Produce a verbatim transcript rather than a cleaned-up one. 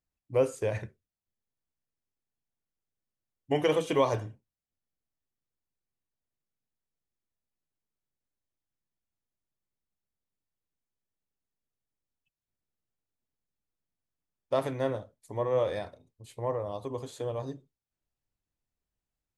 بس يعني ممكن اخش لوحدي. تعرف ان انا في مره، يعني مش في مره، انا على طول بخش سينما لوحدي.